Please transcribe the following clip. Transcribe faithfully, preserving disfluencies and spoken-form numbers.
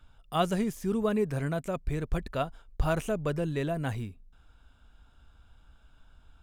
आजही सिरुवानी धरणाचा फेरफटका फारसा बदललेला नाही.